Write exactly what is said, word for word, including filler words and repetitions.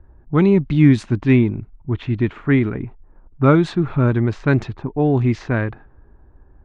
When he abused the Dean, which he did freely, those who heard him assented to all he said.